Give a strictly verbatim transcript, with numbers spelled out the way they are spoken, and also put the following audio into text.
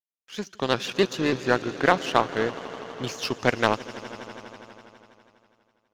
Wszystko na świecie jest jak gra w szachy, mistrzu Pernat.